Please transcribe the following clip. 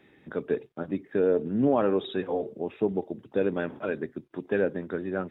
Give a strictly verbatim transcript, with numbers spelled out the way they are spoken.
încăperi. Adică nu are rost să iau o sobă cu putere mai mare decât puterea de încălzire a